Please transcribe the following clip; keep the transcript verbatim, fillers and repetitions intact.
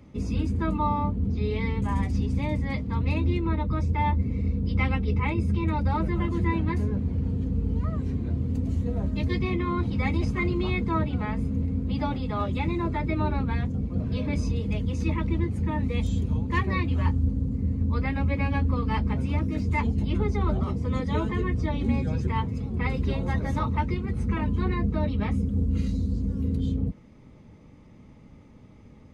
シストも自由は死せずと名言も残した板垣大輔の銅像がございます。行く手の左下に見えております緑の屋根の建物は岐阜市歴史博物館で、館内には織田信長公が活躍した岐阜城とその城下町をイメージした体験型の博物館となっております。